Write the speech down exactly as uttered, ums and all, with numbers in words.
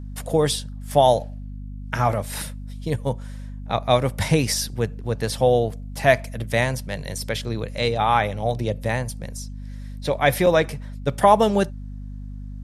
of course, fall out of, you know, out of pace with, with this whole tech advancement, especially with A I and all the advancements. So I feel like the problem with